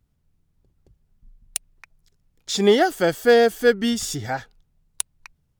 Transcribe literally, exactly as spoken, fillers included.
Kyiniiɛ fɛfɛɛfɛ bi si ha.